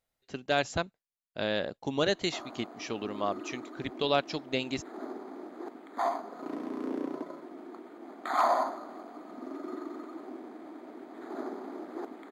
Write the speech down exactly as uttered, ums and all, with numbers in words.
yatır dersem e, kumara teşvik etmiş olurum abi. Çünkü kriptolar çok dengesiz.